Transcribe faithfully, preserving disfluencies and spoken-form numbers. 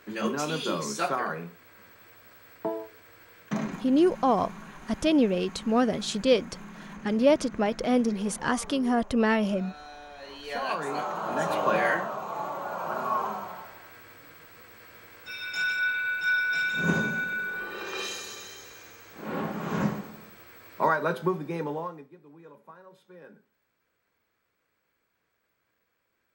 No None tea, of those, sucker. Sorry. He knew all, at any rate more than she did, and yet it might end in his asking her to marry him. Uh, yeah, sorry. Next player. All right, let's move the game along and give the wheel a final spin.